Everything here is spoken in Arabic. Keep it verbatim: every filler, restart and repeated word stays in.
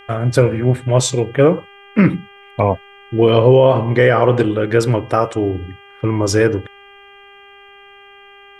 انترفيو في مصر وكده. اه. وهو قام جاي عرض الجزمة بتاعته في المزاد وكده.